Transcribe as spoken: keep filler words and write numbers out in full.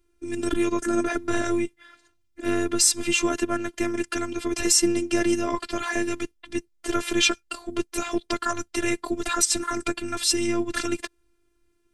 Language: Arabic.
من الرياضات اللي انا بحبها قوي. آه، بس مفيش وقت بقى انك تعمل الكلام ده، فبتحس ان الجري ده اكتر حاجة بت بترفرشك وبتحطك على التراك وبتحسن حالتك النفسية وبتخليك